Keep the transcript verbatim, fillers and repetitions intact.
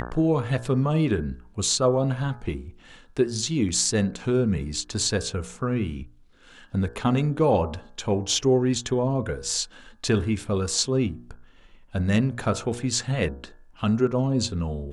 Poor heifer maiden was so unhappy that Zeus sent Hermes to set her free. And the cunning god told stories to Argus till he fell asleep, and then cut off his head, hundred eyes and all.